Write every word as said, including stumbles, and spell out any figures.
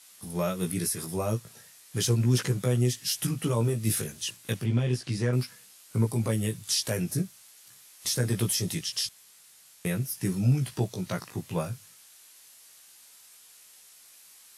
revelado, a vir a ser revelado, mas são duas campanhas estruturalmente diferentes. A primeira, se quisermos, é uma campanha distante, distante em todos os sentidos, distante, teve muito pouco contacto popular.